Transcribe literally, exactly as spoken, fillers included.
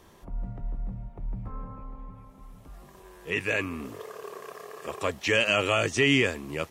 إذن فقد جاء غازيا